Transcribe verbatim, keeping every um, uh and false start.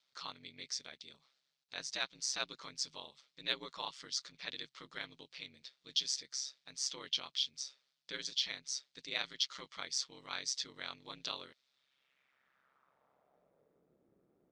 economy makes it ideal. As dApp and stablecoins evolve, the network offers competitive programmable payment, logistics, and storage options. There is a chance that the average C R O price will rise to around one dollar.